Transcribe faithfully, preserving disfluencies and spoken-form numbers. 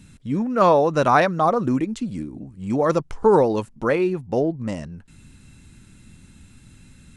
You know that I am not alluding to you. You are the pearl of brave, bold men.